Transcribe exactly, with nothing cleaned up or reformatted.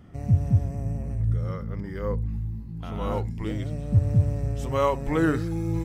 God, I need help. Somebody help, please. Somebody help, please.